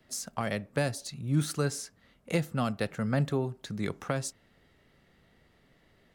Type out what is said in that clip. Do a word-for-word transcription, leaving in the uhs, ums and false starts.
are at best useless, if not detrimental, to the oppressed.